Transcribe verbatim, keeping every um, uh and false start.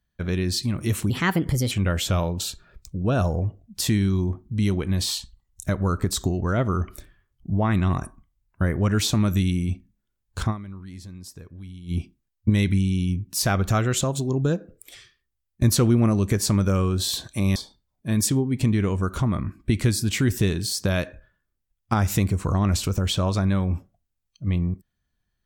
of it is, you know, if we haven't positioned ourselves well to be a witness at work, at school, wherever, why not? Right? What are some of the common reasons that we maybe sabotage ourselves a little bit? And so we want to look at some of those and and see what we can do to overcome them. Because the truth is that I think if we're honest with ourselves, I know, I mean,